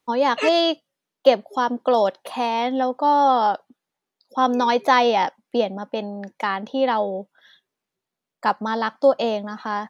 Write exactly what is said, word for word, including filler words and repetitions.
อ๋อ อยากให้เก็บความโกรธแค้น แล้วก็ความน้อยใจอะ เปลี่ยนมาเป็นการที่เรา กลับมารักตัวเองนะคะ